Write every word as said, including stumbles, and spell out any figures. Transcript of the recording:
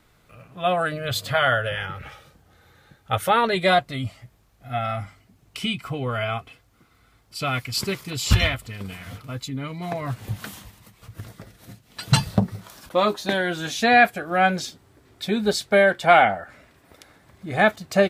lowering this tire down. I finally got the uh, key core out so I can stick this shaft in there. Let you know more. Folks, there is a shaft that runs to the spare tire. You have to take